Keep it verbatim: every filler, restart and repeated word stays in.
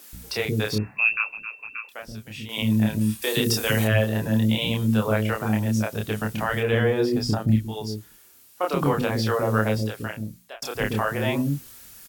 take this expensive machine and fit it to their head and then aim the electromagnets at the different targeted areas, because some people's frontal cortex or whatever has different, that's what they're targeting.